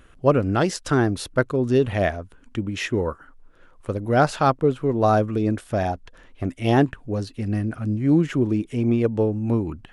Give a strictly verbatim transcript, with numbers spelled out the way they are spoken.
What a nice time Speckle did have, to be sure, for the grasshoppers were lively and fat, and Aunt was in an unusually amiable mood.